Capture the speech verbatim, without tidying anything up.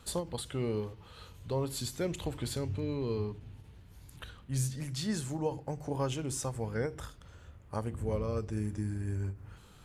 Ça, parce que dans notre système, je trouve que c'est un peu... euh, ils, ils disent vouloir encourager le savoir-être avec, voilà, des, des,